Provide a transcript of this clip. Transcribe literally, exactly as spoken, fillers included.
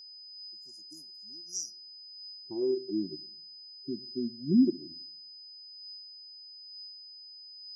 Because again, you know how it is. So for you,